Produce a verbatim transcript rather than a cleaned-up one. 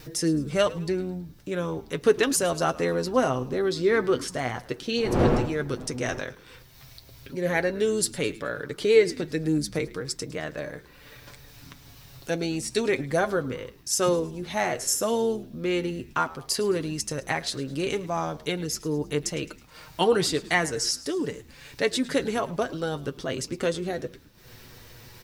to help do, you know, and put themselves out there as well. There was yearbook staff. The kids put the yearbook together. You know, had a newspaper. The kids put the newspapers together. I mean, student government. So you had so many opportunities to actually get involved in the school and take ownership as a student that you couldn't help but love the place because you had to